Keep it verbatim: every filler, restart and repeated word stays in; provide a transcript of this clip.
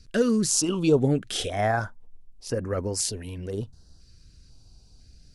"Oh, Sylvia won't care," said Ruggles serenely.